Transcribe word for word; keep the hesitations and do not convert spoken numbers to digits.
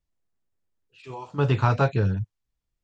Show off में दिखाता क्या है?